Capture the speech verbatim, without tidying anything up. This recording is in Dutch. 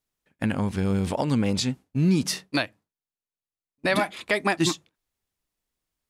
En over heel veel andere mensen niet. Nee. Nee, maar kijk, maar... Dus,